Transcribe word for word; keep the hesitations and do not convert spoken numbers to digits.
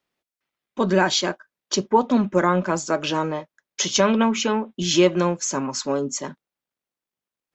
Podlasiak, ciepłotą poranka zagrzany, przeciągnął się i ziewnął w samo słońce.